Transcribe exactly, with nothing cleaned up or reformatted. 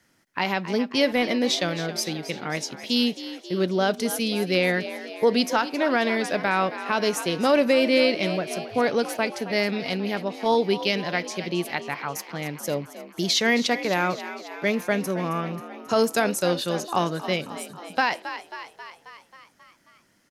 I have linked the event in the show notes so you can R S V P. We would love to see you there. We'll be talking to runners about how they stay motivated and what support looks like to them. And we have a whole weekend of activities at the house planned. So be sure and check it out. Bring friends along. Post on socials, all the things. But